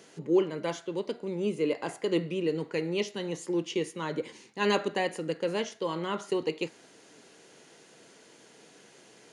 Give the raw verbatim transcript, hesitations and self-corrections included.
Больно, да, что его так унизили, оскорбили. Ну, конечно, не в случае с Надей. Она пытается доказать, что она все-таки